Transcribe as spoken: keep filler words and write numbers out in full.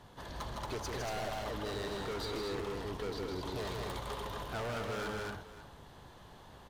gets caught, and then it goes here, and it goes into the tank. However,